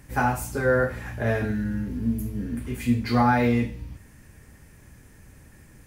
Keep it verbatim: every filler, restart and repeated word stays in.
faster um, if you dry it